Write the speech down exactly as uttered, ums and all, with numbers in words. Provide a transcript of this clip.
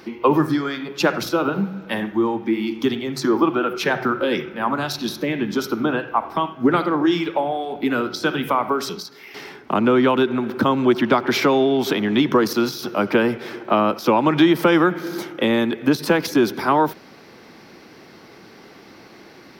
overviewing chapter seven, and we'll be getting into a little bit of chapter eight. Now, I'm going to ask you to stand in just a minute. I prom- we're not going to read all, you know, seventy-five verses. I know y'all didn't come with your Doctor Scholl's and your knee braces, okay? Uh, so I'm going to do you a favor, and this text is powerful.